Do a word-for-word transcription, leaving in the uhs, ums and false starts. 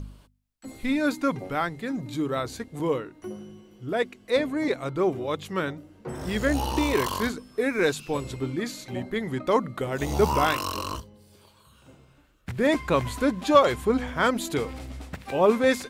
Here's the bank in Jurassic World. Like every other watchman, even T-Rex is irresponsibly sleeping without guarding the bank. There comes the joyful hamster, always